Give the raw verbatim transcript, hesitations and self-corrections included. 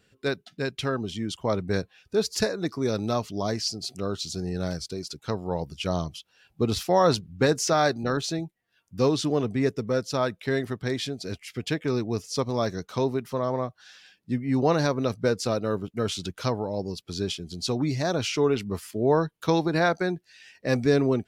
that, that term is used quite a bit. There's technically enough licensed nurses in the United States to cover all the jobs. But as far as bedside nursing, those who want to be at the bedside caring for patients, particularly with something like a COVID phenomenon, you, you want to have enough bedside nurses to cover all those positions. And so we had a shortage before COVID happened. And then when